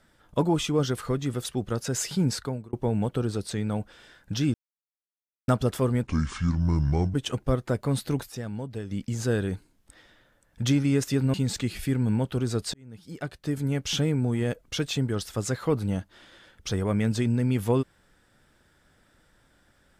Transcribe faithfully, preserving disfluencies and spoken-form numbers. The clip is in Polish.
ogłosiła, że wchodzi we współpracę z chińską grupą motoryzacyjną Geely. Na platformie tej firmy ma być oparta konstrukcja modeli Izery. Geely jest jedną z chińskich firm motoryzacyjnych i aktywnie przejmuje przedsiębiorstwa zachodnie. Przejęła między innymi Vol